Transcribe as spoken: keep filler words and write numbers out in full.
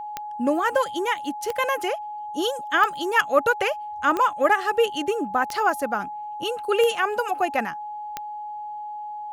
ᱱᱚᱶᱟ ᱫᱚ ᱤᱧᱟᱹᱜ ᱤᱪᱪᱷᱟᱹ ᱠᱟᱱᱟ ᱡᱮ ᱤᱧ ᱟᱢ ᱤᱧᱟᱹᱜ ᱚᱴᱳᱛᱮ ᱟᱢᱟᱜ ᱚᱲᱟᱜ ᱦᱟᱹᱵᱤᱡ ᱤᱫᱤᱧ ᱵᱟᱪᱷᱟᱣᱟ ᱥᱮ ᱵᱟᱝ ᱾ ᱤᱧ ᱠᱩᱞᱤᱭᱤᱡ ᱟᱢ ᱫᱚᱢ ᱚᱠᱚᱭ ᱠᱟᱱᱟ ?